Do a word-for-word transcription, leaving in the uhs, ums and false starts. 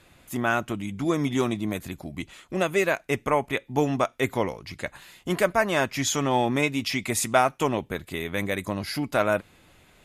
stimato di due milioni di metri cubi, una vera e propria bomba ecologica. In Campania ci sono medici che si battono perché venga riconosciuta la